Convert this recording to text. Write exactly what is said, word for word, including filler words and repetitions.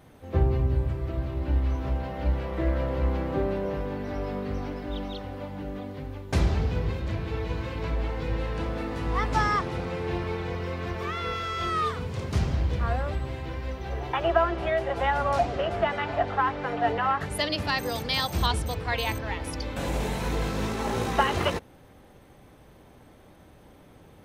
Any volunteers available in Beach Cemex across from the Noah? seventy-five-year-old male, possible cardiac arrest. Five, six.